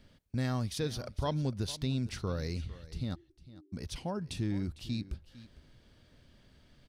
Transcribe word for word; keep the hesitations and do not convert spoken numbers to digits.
Now, he says a problem with the steam tray temp. It's hard to keep